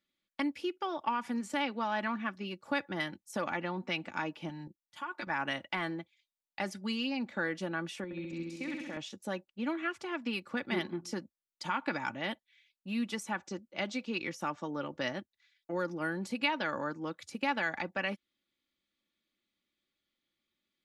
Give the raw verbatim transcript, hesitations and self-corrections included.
And people often say, well, I don't have the equipment, so I don't think I can talk about it. And as we encourage, and I'm sure you do too, Trish, it's like, you don't have to have the equipment mm-hmm. to talk about it. You just have to educate yourself a little bit or learn together or look together. I, but I